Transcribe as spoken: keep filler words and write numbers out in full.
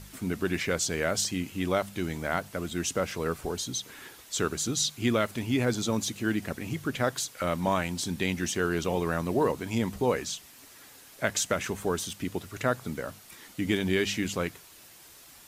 from the British S A S. He, he left doing that. That was their Special Air Forces services. He left, and he has his own security company. He protects uh, mines in dangerous areas all around the world, and he employs ex-Special Forces people to protect them there. You get into issues like